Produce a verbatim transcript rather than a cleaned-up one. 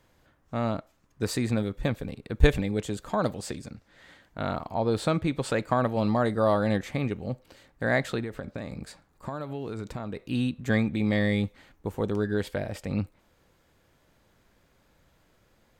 uh, the season of Epiphany, Epiphany, which is carnival season. Uh, although some people say Carnival and Mardi Gras are interchangeable, they're actually different things. Carnival is a time to eat, drink, be merry before the rigorous fasting.